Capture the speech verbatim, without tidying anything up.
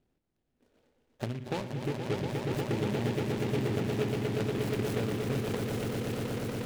An important difference